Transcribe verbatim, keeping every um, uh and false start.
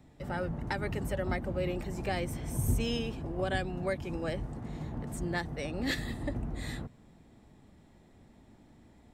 if I would ever consider microblading, because you guys see what I'm working with. It's nothing.